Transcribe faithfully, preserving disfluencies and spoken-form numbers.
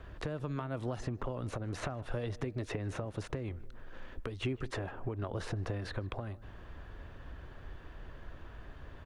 To have a man of less importance than himself hurt his dignity and self-esteem, but Jupiter would not listen to his complaint.